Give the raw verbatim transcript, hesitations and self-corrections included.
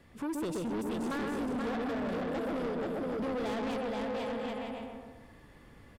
ผู้เสียชีวิตมากขึ้นเยอะเลยก็คือดูแล้วเนี่ยแล้วเนี่ย